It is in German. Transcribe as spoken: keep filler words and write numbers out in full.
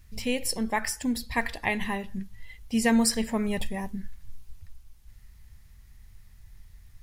Stabilitäts- und Wachstumspakt einhalten. Dieser muss reformiert werden.